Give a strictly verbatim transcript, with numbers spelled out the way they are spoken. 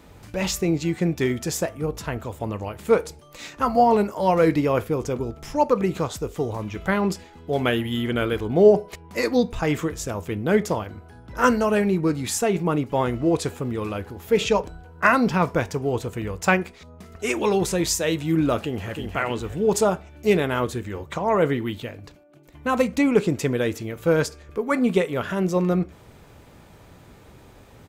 best things you can do to set your tank off on the right foot. And while an R O D I filter will probably cost the full one hundred pounds, or maybe even a little more, it will pay for itself in no time. And not only will you save money buying water from your local fish shop and have better water for your tank, it will also save you lugging heavy barrels of water in and out of your car every weekend. Now they do look intimidating at first, but when you get your hands on them,